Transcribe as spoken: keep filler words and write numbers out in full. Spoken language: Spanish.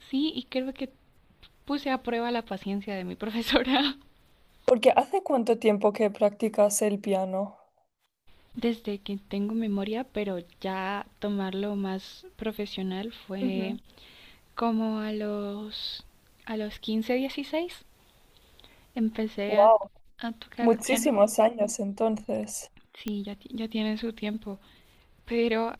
Sí, y creo que puse a prueba la paciencia de mi profesora. Porque ¿hace cuánto tiempo que practicas el piano? Desde que tengo memoria, pero ya tomarlo más profesional fue Ujú. como a los a los quince, dieciséis. Empecé a, Wow, a tocar piano. muchísimos años entonces. Sí, ya, ti- ya tiene su tiempo. Pero